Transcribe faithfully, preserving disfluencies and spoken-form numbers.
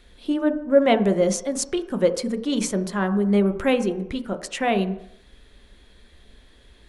He would remember this and speak of it to the geese sometime when they were praising the peacock's train.